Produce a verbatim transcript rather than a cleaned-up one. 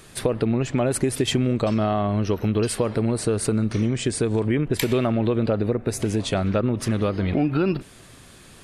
Foarte mult și mai ales că este și munca mea în joc. Îmi doresc foarte mult să, să ne întâlnim și să vorbim despre Doina Moldovei într-adevăr peste zece ani, dar nu ține doar de mine. Un gând